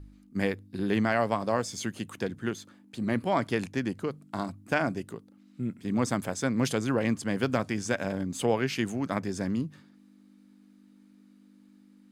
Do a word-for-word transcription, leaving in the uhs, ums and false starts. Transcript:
Mais les meilleurs vendeurs, c'est ceux qui écoutaient le plus. Puis même pas en qualité d'écoute, en temps d'écoute. Mm. Puis moi, ça me fascine. Moi, je te dis, Ryan, tu m'invites dans tes, euh, une soirée chez vous, dans tes amis.